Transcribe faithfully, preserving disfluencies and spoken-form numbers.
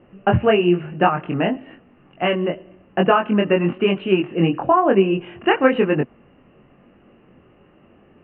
a slave document and a document that instantiates inequality, the Declaration of Independence